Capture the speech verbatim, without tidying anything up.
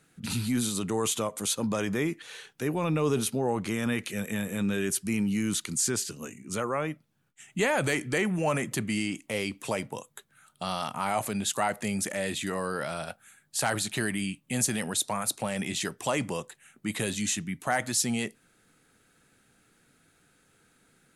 used as a doorstop for somebody. They they want to know that it's more organic and, and, and that it's being used consistently. Is that right? Yeah, they, they want it to be a playbook. Uh, I often describe things as your uh, cybersecurity incident response plan is your playbook, because you should be practicing it.